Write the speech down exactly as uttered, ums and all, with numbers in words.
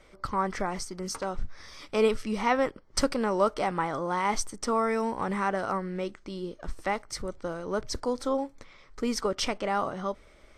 contrasted and stuff. And if you haven't taken a look at my last tutorial on how to um make the effect with the elliptical tool, please go check it out. It helped.